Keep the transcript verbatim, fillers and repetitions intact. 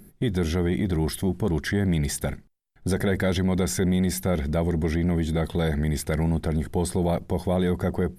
i državi i društvu, poručuje ministar. Za kraj kažemo da se ministar Davor Božinović, dakle ministar unutarnjih poslova, pohvalio kako je